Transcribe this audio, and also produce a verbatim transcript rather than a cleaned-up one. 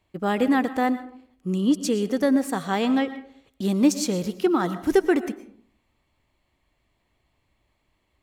പരിപാടി നടത്താൻ നീ ചെയ്തു തന്ന സഹായങ്ങൾ എന്നെ ശരിക്കും അത്ഭുതപ്പെടുത്തി.